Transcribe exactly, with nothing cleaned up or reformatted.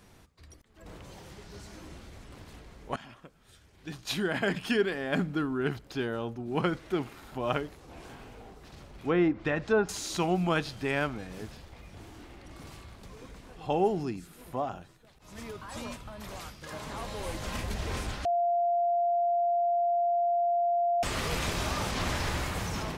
Wow. The dragon and the Rift Herald. What the fuck? Wait, that does so much damage. Holy fuck.